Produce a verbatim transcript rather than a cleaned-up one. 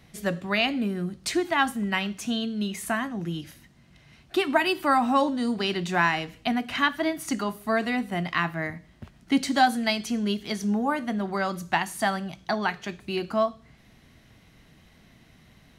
is the brand new two thousand nineteen Nissan Leaf. Get ready for a whole new way to drive and the confidence to go further than ever. The two thousand nineteen Leaf is more than the world's best-selling electric vehicle.